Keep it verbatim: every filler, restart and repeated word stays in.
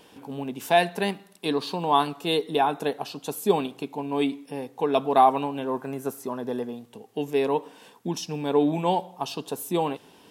il Comune di Feltre e lo sono anche le altre associazioni che con noi eh, collaboravano nell'organizzazione dell'evento, ovvero U L S numero uno, associazione